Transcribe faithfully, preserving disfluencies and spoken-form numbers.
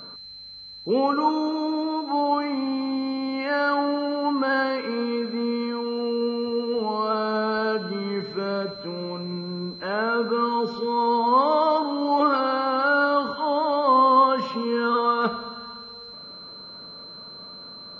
قلوب يومئذ واجفة أبصارها خاشعة